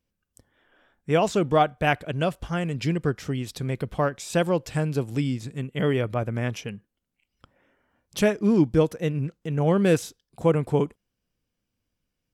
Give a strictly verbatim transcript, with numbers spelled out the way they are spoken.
They also brought back enough pine and juniper trees to make a park several tens of leagues in area by the mansion. Che Wu built an enormous, quote-unquote,